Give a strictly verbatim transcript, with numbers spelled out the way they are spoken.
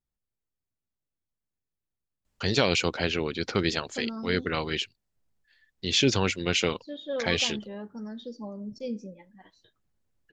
很小的时候开始我就特别想飞，我也可能不知道为什么。你是从什么时候就是我开始的？感觉可能是从近几年开始，